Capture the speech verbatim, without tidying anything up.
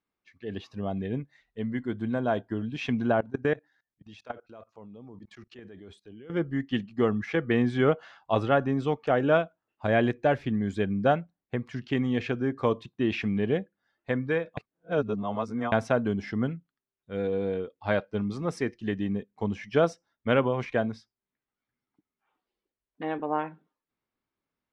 Çünkü eleştirmenlerin en büyük ödülüne layık görüldü. Şimdilerde de bir dijital platformda mı, bir Türkiye'de gösteriliyor ve büyük ilgi görmüşe benziyor. Azra Deniz Okyay'la Hayaletler filmi üzerinden hem Türkiye'nin yaşadığı kaotik değişimleri hem de namazın kentsel dönüşümün e, hayatlarımızı nasıl etkilediğini konuşacağız. Merhaba, hoş geldiniz. Merhabalar.